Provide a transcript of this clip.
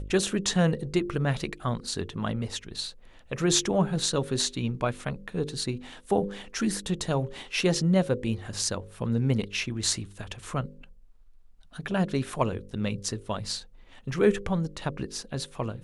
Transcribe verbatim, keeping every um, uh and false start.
Just return a diplomatic answer to my mistress, and restore her self-esteem by frank courtesy, for, truth to tell, she has never been herself from the minute she received that affront." I gladly followed the maid's advice, and wrote upon the tablets as follows.